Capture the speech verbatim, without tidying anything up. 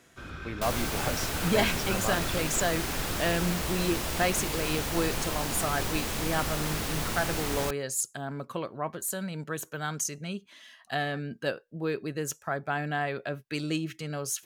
We love you guys. Yeah, so exactly. Much. So um, we basically have worked alongside, we, we have um, incredible lawyers, um, McCulloch Robertson in Brisbane and Sydney, um, that work with us pro bono, have believed in us